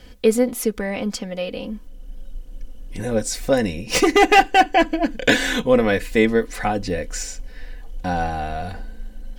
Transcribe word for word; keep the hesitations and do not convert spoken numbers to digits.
isn't super intimidating. You know, it's funny. One of my favorite projects uh,